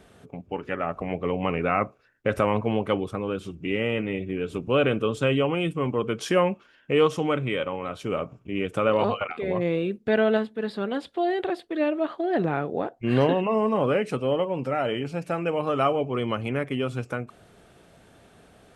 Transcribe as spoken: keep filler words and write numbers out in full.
como porque la, como que la humanidad estaban como que abusando de sus bienes y de su poder. Entonces ellos mismos, en protección, ellos sumergieron la ciudad y está debajo Ok, del agua. pero las personas pueden respirar bajo del agua. No, no, no, de hecho, todo lo contrario. Ellos están debajo del agua, pero imagina que ellos están